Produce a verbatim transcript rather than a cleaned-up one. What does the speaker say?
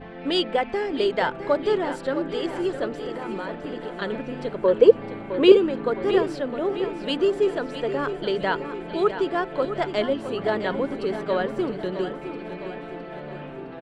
మీ గత లేదా కొత్త రాష్ట్రం దేశీయ సంస్థగా మార్పిడికి అనుమతించకపోతే, మీరు మీ కొత్త రాష్ట్రంలో విదేశీ సంస్థగా లేదా పూర్తిగా కొత్త ఎల్ఎల్సీగా నమోదు చేసుకోవాల్సి ఉంటుంది.